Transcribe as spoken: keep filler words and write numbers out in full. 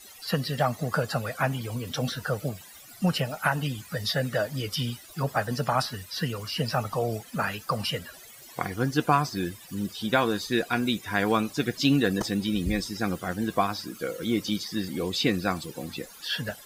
甚至让顾客成为安利永远忠实客户。目前安利本身的业绩有 百分之八十 是由线上的购物来贡献的。百分之八十，你提到的是安利台湾这个惊人的成绩里面，事实上有 百分之八十 的业绩是由线上所贡献。是的。